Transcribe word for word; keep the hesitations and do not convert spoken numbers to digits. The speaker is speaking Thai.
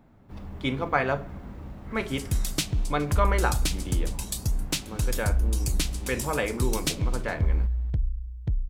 กินเข้าไปแล้วไม่คิดมันก็ไม่หลับอยู่ดีอ่ะมันก็จะเป็นเพราะอะไรไม่รู้มันผมไม่เข้าใจเหมือนกันนะ